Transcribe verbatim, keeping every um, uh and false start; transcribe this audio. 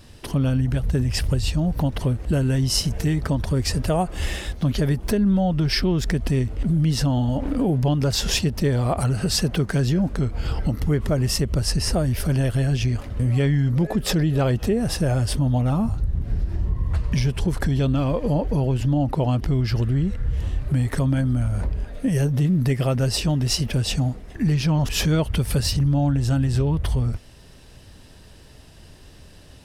Contre la liberté d'expression, contre la laïcité, contre et cetera. Donc il y avait tellement de choses qui étaient mises en, au banc de la société à, à cette occasion qu'on ne pouvait pas laisser passer ça, il fallait réagir. Il y a eu beaucoup de solidarité à ce, à ce moment-là. Je trouve qu'il y en a heureusement encore un peu aujourd'hui, mais quand même euh, il y a une dégradation des situations. Les gens se heurtent facilement les uns les autres.